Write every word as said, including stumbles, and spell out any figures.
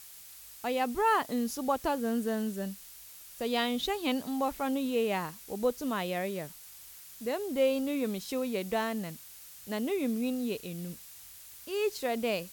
Oyabra nsu bota zenzenzen. Sa yanhwe hen mbofra no ye a, wobotum ayere. Dem day no yumhyew ye danan. Na no yumwin ye enum. Each day